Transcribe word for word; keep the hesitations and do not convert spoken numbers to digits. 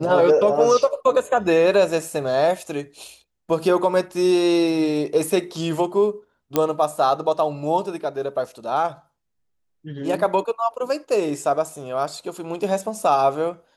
Não, Ela, eu tô com, eu tô elas, com poucas cadeiras esse semestre, porque eu cometi esse equívoco do ano passado, botar um monte de cadeira pra estudar, e uhum. acabou que eu não aproveitei, sabe assim? Eu acho que eu fui muito irresponsável.